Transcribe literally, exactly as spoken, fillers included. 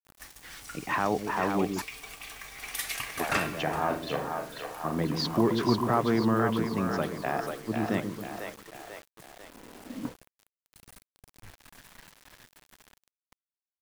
Like how how would what kind of jobs or, or maybe sports would probably emerge and things like that. What do you think?